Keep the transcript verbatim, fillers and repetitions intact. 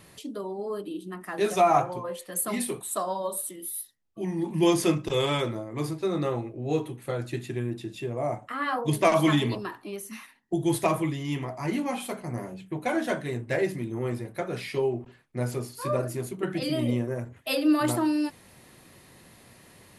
Investidores na casa de Exato. aposta, são Isso, sócios. o Lu- Luan Santana, Luan Santana não, o outro que faz Tia Tia Tia Tia lá, Ah, o Gustavo Gustavo Lima. Lima, isso. O Gustavo Lima. Aí eu acho sacanagem, porque o cara já ganha dez milhões em cada show nessas cidadezinhas super Ele, pequenininhas, né? ele mostra Na, um